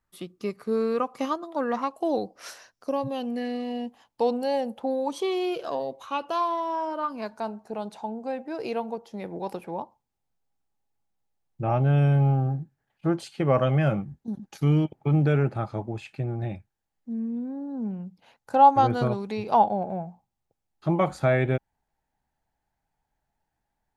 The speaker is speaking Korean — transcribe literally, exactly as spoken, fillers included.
수 있게 그렇게 하는 걸로 하고 그러면은 너는 도시 어 바다랑 약간 그런 정글뷰 이런 것 중에 뭐가 더 좋아? 나는 솔직히 말하면 응. 두 군데를 다 가고 싶기는 해. 음. 그러면은 그래서 우리 어어어. 삼 박 사 일은